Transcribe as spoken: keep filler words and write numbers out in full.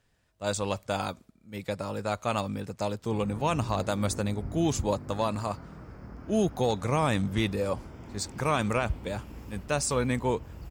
taisi olla tämä, mikä tämä oli tämä kanava, miltä tämä oli tullut, niin vanhaa tämmöistä niinku kuusi vuotta vanha U K Grime-video, siis Grime-räppiä. Niin tässä oli niinku